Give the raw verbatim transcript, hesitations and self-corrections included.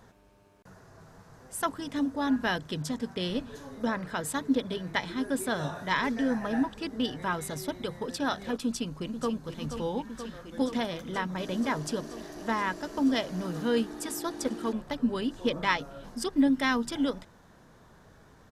Sau khi tham quan và kiểm tra thực tế, đoàn khảo sát nhận định tại hai cơ sở đã đưa máy móc thiết bị vào sản xuất được hỗ trợ theo chương trình khuyến công của thành phố. Cụ thể là máy đánh đảo trượt và các công nghệ nồi hơi, chiết xuất chân không tách muối hiện đại giúp nâng cao chất lượng